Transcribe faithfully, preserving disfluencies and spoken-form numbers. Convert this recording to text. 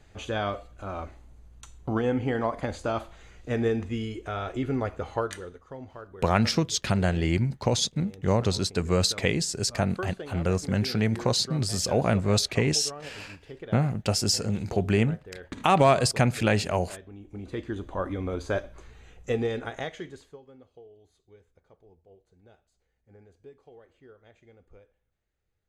out uh, rim here and all that kind of stuff. And then the uh, even like the hardware, the chrome hardware. Brandschutz kann dein Leben kosten. Ja, das ist der Worst Case. Es kann ein anderes Menschenleben kosten. Das ist auch ein Worst Case. Ja, das ist ein Problem. Aber es kann vielleicht auch. And then I actually just filled in the holes with a couple of bolts and nuts. And then this big hole right here, I'm actually going to put